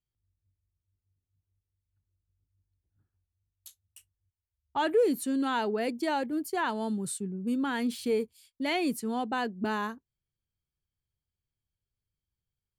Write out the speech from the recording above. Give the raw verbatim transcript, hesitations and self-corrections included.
Ọdún Ìtúnu àwẹ̀ jẹ́ ọdún tí àwọn Mùsùlùmí máa ń ṣe lẹ́yìn tí wọ́n bá gba